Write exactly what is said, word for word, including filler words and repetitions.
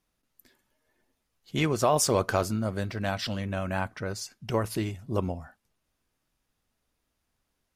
He was also a cousin of internationally known actress Dorothy Lamour.